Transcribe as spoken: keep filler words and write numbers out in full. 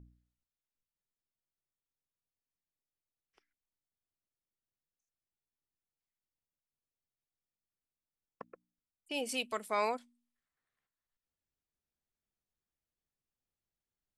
Sí, sí, por favor.